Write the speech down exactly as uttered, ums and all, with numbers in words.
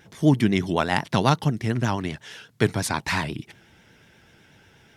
พูดอยู่ในหัวแล้วแต่ว่าคอนเทนต์เราเนี่ยเป็นภาษาไทย